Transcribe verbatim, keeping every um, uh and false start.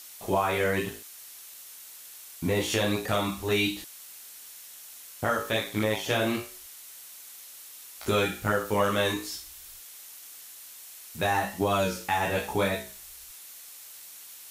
acquired. Mission complete. Perfect mission. Good performance. That was adequate.